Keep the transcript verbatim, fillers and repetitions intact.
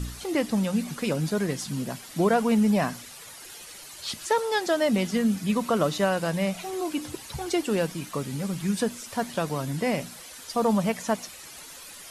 푸틴 대통령이 국회 연설을 했습니다. 뭐라고 했느냐? 십삼 년 전에 맺은 미국과 러시아 간의 핵무기 통제 조약이 있거든요. 뉴스타트라고 하는데 서로 뭐 핵사